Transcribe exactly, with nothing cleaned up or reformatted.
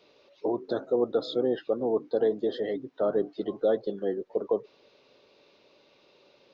Ubutaka budasoreshwa ni ubutarengeje hegitari ebyiri bwagenewe ibikorwa